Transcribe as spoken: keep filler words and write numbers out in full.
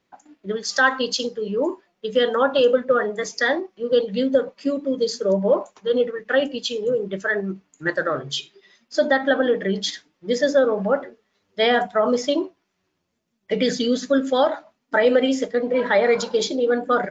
It will start teaching to you. If you are not able to understand, you can give the cue to this robot, then it will try teaching you in different methodology. So that level it reached. This is a robot. They are promising. It is useful for primary, secondary, higher education, even for